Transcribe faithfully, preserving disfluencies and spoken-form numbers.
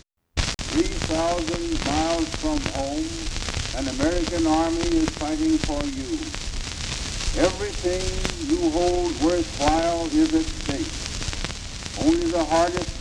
three thousand miles from home, an American army is fighting for you. Everything you hold worthwhile is at stake. Only the hardest